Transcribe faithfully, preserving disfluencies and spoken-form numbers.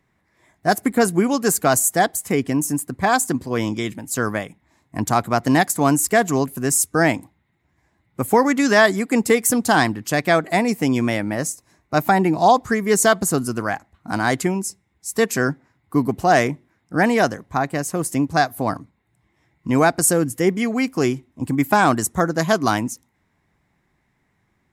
That's because we will discuss steps taken since the past employee engagement survey and talk about the next one scheduled for this spring. Before we do that, you can take some time to check out anything you may have missed by finding all previous episodes of The Wrap on iTunes, Stitcher, Google Play, or any other podcast hosting platform. New episodes debut weekly and can be found as part of the headlines